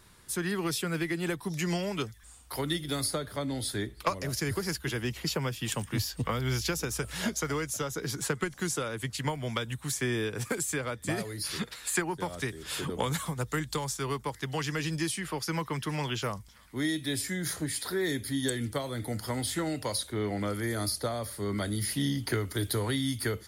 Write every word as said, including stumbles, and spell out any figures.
Ce livre, si on avait gagné la Coupe du Monde. Chronique d'un sacre annoncé. Oh, voilà. Et vous savez quoi, c'est ce que j'avais écrit sur ma fiche en plus. Tiens, ça, ça, ça doit être ça. ça. Ça peut être que ça. Effectivement, bon bah du coup c'est c'est raté. Bah oui, c'est, c'est reporté. C'est raté, c'est on n'a pas eu le temps, c'est reporté. Bon, j'imagine déçu forcément comme tout le monde, Richard. Oui, déçu, frustré, et puis il y a une part d'incompréhension parce que on avait un staff magnifique, pléthorique,